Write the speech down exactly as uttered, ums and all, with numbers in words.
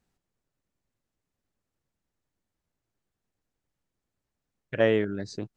Increíble, sí.